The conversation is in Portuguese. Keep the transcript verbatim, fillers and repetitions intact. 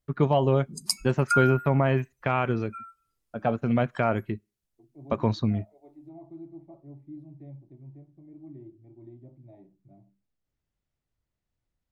porque o valor dessas coisas são mais caros aqui. Acaba sendo mais caro aqui Eu vou pra te, consumir. eu vou te dizer uma coisa que eu, fa- eu fiz um tempo. Teve um tempo que eu mergulhei, mergulhei de apneia, né?